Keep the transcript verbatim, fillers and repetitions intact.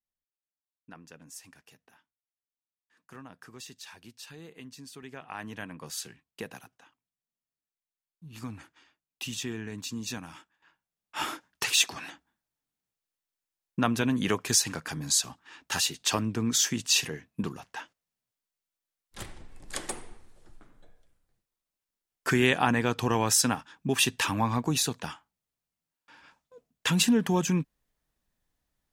남자는 생각했다. 그러나 그것이 자기 차의 엔진 소리가 아니라는 것을 깨달았다. 이건 디젤 엔진이잖아. 아, 택시군. 남자는 이렇게 생각하면서 다시 전등 스위치를 눌렀다. 그의 아내가 돌아왔으나 몹시 당황하고 있었다. 당신을 도와준